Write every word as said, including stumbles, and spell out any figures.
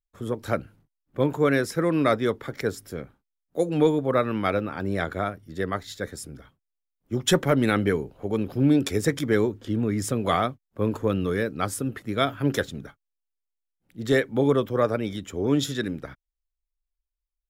후속탄. 벙커원의 새로운 라디오 팟캐스트 꼭 먹어보라는 말은 아니야가 이제 막 시작했습니다. 육체파 미남 배우 혹은 국민 개새끼 배우 김의성과 벙커원 노예 낯선 피디가 함께하십니다. 이제 먹으러 돌아다니기 좋은 시절입니다.